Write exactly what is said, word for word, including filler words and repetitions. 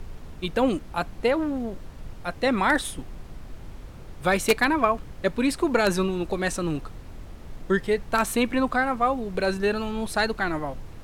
Então, até o até março vai ser carnaval. É por isso que o Brasil não, não começa nunca. Porque tá sempre no carnaval. O brasileiro não, não sai do carnaval.